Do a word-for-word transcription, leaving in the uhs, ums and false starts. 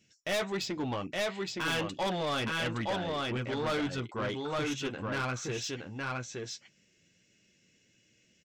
Every single month, every single and month, online and every day, online with every loads day, of great loads of great analysis, Christian analysis.